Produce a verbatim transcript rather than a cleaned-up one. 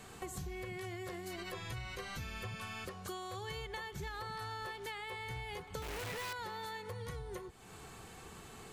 कोई न जाने तुमरा